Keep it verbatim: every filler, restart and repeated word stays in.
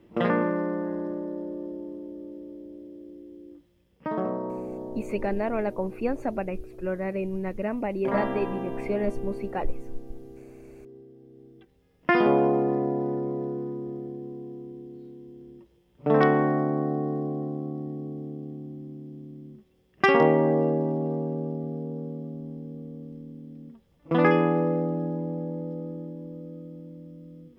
Y se ganaron la confianza para explorar en una gran variedad de direcciones musicales.